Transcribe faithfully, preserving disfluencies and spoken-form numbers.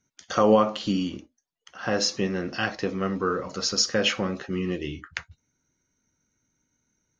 Kawaki has been an active member of the Saskatchewan community.